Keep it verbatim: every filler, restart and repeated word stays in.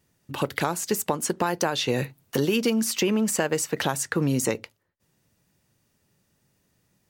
Podcast is sponsored by Adagio, the leading streaming service for classical music.